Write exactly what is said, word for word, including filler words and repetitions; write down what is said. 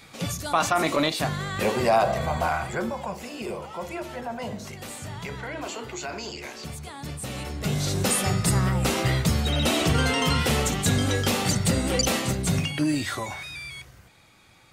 Pásame con ella. Pero cuídate, mamá. Yo en vos confío. Confío plenamente. El problema son tus amigas. Tu hijo